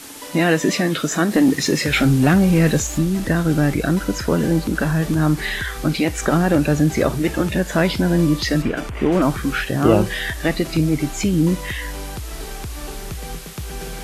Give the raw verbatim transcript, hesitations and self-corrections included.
Ja, das ist ja interessant, denn es ist ja schon lange her, dass Sie darüber die Antrittsvorlesung gehalten haben. Und jetzt gerade, und da sind Sie auch Mitunterzeichnerin, gibt es ja die Aktion auch vom Stern, ja. Rettet die Medizin.